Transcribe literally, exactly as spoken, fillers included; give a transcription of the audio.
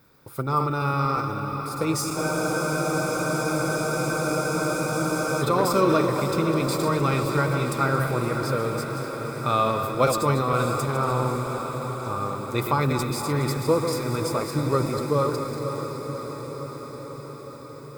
phenomena and space. There's also like a continuing storyline throughout the entire forty episodes of what's going on in the town. Um, they find these mysterious books, and it's like, who wrote these books?